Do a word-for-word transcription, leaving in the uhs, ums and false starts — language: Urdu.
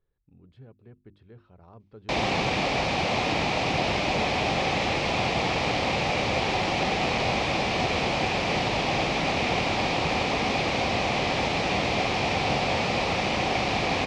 مجھے اپنے پچھلے خراب تجربے